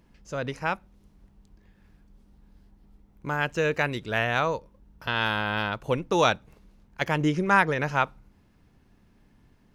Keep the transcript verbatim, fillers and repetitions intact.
สวัสดีครับมาเจอกันอีกแล้วผลตรวจอาการดีขึ้นมากเลยนะครับ